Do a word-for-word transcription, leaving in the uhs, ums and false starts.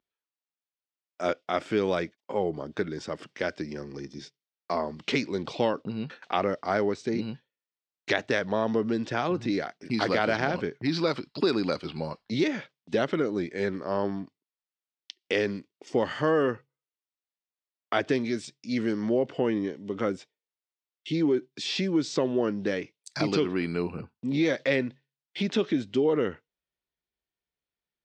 I, I feel like, oh my goodness, I forgot the young ladies. Um, Caitlin Clark mm-hmm. out of Iowa State mm-hmm. got that Mamba mentality. Mm-hmm. I, I gotta have mark. it. He's left clearly left his mark. Yeah, definitely. And um, and for her, I think it's even more poignant because he was she was someone that I literally knew him. Yeah, and he took his daughter